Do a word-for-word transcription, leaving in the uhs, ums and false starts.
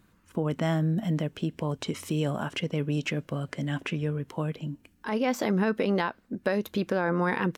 for them and their people to feel after they read your book and after your reporting? I guess I'm hoping that both people are more